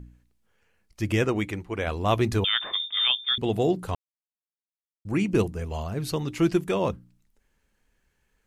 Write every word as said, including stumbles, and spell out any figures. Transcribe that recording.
Together we can put our love into people of all kinds, rebuild their lives on the truth of God.